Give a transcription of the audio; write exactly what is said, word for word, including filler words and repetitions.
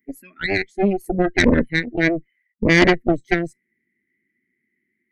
So I actually used to work at Manhattan. Meredith was just